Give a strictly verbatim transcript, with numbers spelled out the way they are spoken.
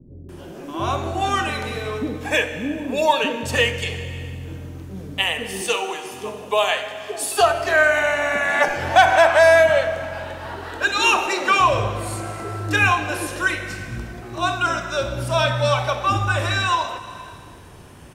I'm warning you. Warning taken. And so is the bite. Sucker! And off he goes. Down the street. Under the sidewalk. Above the hill.